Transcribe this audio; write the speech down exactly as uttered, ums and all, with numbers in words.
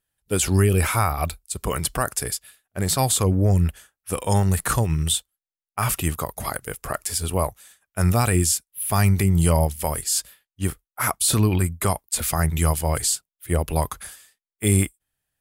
that's really hard to put into practice. And it's also one that only comes after you've got quite a bit of practice as well. And that is finding your voice. You've absolutely got to find your voice for your blog. It,